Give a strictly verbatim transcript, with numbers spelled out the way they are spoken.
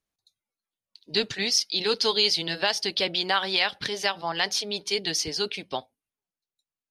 De plus, il autorise une vaste cabine arrière préservant l'intimité de ses occupants.